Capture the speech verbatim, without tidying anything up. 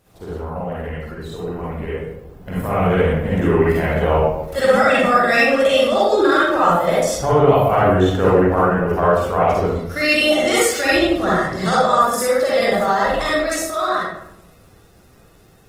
to the Roman increase, so we want to get in front of it and, and do what we can to help. The department partnering with a local nonprofit. Probably about five years ago, we partnered with Hearts for Autism, creating this training plan to help officers identify and respond